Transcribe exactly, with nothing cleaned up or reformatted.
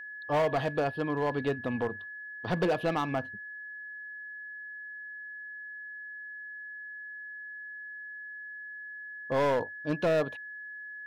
اه بحب افلام الرعب جدا برضو. بحب الافلام عامه. اه انت